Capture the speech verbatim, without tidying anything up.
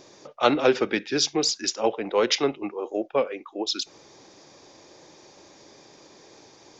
Analphabetismus ist auch in Deutschland und Europa ein großes Problem.